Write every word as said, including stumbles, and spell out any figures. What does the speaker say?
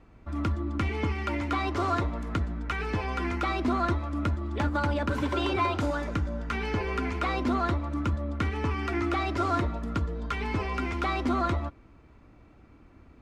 Like gold, like gold. Love how your pussy feel like gold. Like gold, like gold, like gold.